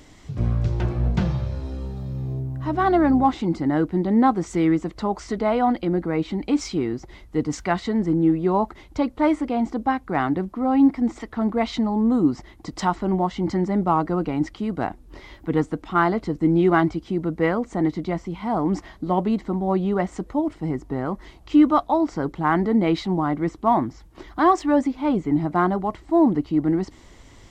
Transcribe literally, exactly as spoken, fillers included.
Havana and Washington opened another series of talks today on immigration issues. The discussions in New York take place against a background of growing con- congressional moves to toughen Washington's embargo against Cuba. But as the pilot of the new anti-Cuba bill, Senator Jesse Helms lobbied for more U S support for his bill, Cuba also planned a nationwide response. I asked Rosie Hayes in Havana what formed the Cuban response.